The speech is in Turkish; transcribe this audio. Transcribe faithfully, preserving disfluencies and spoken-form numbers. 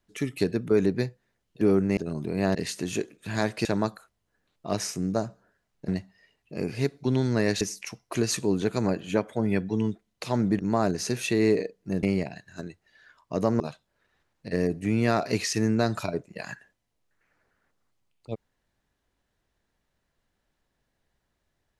Türkiye'de böyle bir, bir örneğin oluyor. Yani işte j- herkes yaşamak aslında hani e, hep bununla yaşası çok klasik olacak ama Japonya bunun tam bir maalesef şeyi nedeni yani. Hani adamlar e, dünya ekseninden kaydı yani. Tabii.